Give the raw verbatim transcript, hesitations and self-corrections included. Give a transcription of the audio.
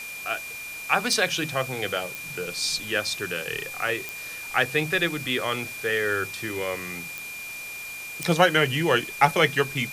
I, I was actually talking about this yesterday. I I think that it would be unfair to um. Because right now you are, I feel like your people,